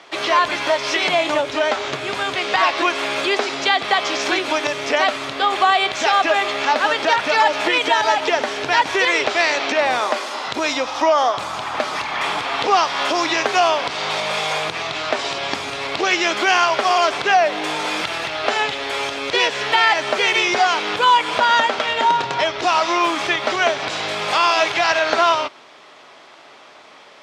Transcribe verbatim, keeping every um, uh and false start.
Travis, that shit ain't no threat. You moving backwards. You suggest that you sleep with intent. Go by in chopper. I'm a doctor on speed dial like yes. Mad City, man down. Where you from? Bump who you know. Where your ground ball stay. This Mad City up. Run by nigga. And Paru's and Chris. I got along.